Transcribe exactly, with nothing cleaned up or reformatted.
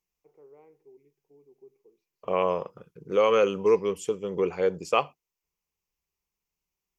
اه اللي هو البروبلم سولفنج والحاجات دي صح؟